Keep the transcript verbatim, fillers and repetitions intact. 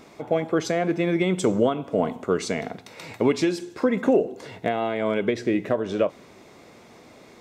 A point per sand at the end of the game to one point per sand, which is pretty cool. Uh, you know, and it basically covers it up.